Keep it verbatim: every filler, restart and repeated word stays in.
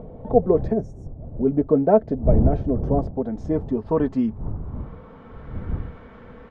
Couple of tests will be conducted by National Transport and Safety Authority.